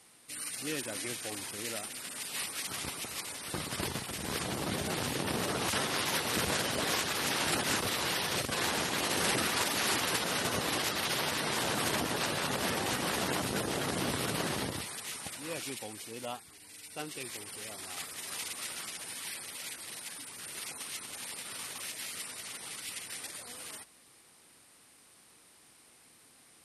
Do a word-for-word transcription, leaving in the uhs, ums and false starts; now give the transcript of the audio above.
呢個就叫暴水啦。呢個叫暴水啦，真正暴水係嘛？